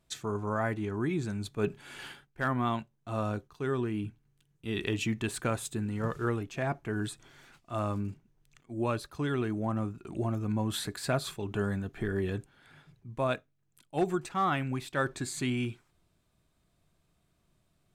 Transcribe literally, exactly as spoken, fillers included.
for a variety of reasons, but Paramount uh, clearly, as you discussed in the early chapters, um, was clearly one of one of the most successful during the period. But over time, we start to see